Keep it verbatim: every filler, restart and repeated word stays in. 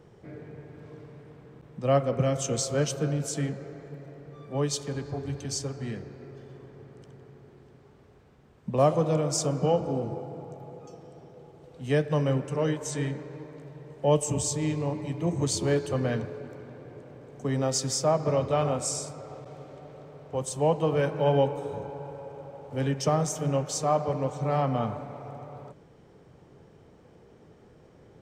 Draga braćo sveštenici Vojske Republike Srbije, blagodaran sam Bogu, jednome u Trojici, Otcu, Sinu i Duhu Svetome, koji nas je sabrao danas pod svodove ovog veličanstvenog sabornog hrama